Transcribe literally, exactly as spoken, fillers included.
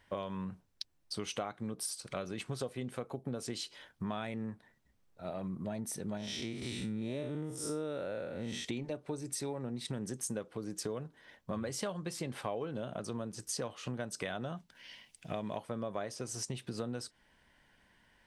ähm, so stark nutzt. Also ich muss auf jeden Fall gucken, dass ich mein ähm, mein, mein äh, stehender Position und nicht nur in sitzender Position. Man ist ja auch ein bisschen faul, ne? Also man sitzt ja auch schon ganz gerne, ähm, auch wenn man weiß, dass es nicht besonders